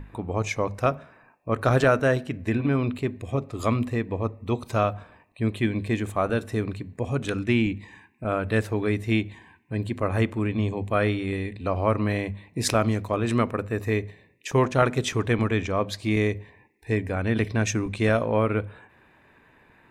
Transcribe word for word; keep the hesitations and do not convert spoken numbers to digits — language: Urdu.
کو بہت شوق تھا، اور کہا جاتا ہے کہ دل میں ان کے بہت غم تھے، بہت دکھ تھا، کیونکہ ان کے جو فادر تھے ان کی بہت جلدی ڈیتھ ہو گئی تھی، ان کی پڑھائی پوری نہیں ہو پائی، یہ لاہور میں اسلامیہ کالج میں پڑھتے تھے، چھوڑ چھاڑ کے چھوٹے موٹے جابز کیے، پھر گانے لکھنا شروع کیا، اور